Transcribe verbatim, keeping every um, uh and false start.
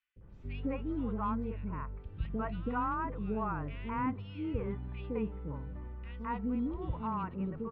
Satan was on the attack, but God was and is faithful. As we move on in the book